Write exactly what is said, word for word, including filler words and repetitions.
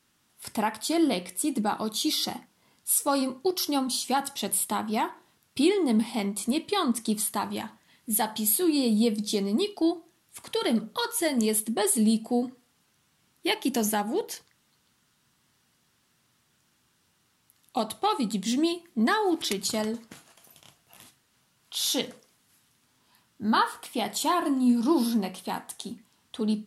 W trakcie lekcji dba o ciszę. Swoim uczniom świat przedstawia, pilnym chętnie piątki wstawia. Zapisuje je w dzienniku, w którym ocen jest bez liku. Jaki to zawód? Odpowiedź brzmi nauczyciel. trzy. Ma w kwiaciarni różne kwiatki. Tulip